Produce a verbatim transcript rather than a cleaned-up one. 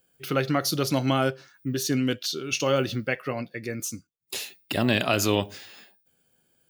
Vielleicht magst du das nochmal ein bisschen mit steuerlichem Background ergänzen. Gerne. Also